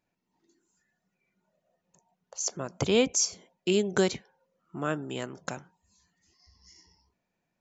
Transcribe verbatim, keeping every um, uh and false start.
смотреть игорь маменко